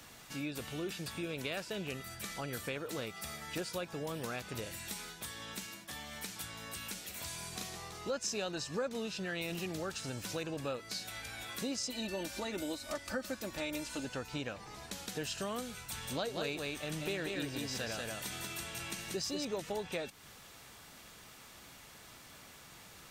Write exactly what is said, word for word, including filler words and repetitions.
to use a pollution-spewing gas engine on your favorite lake, just like the one we're at today. Let's see how this revolutionary engine works with inflatable boats. These Sea Eagle inflatables are perfect companions for the Torqeedo. They're strong, lightweight, lightweight and, and very, very easy, easy to set, set up. up. The Sea Eagle Foldcat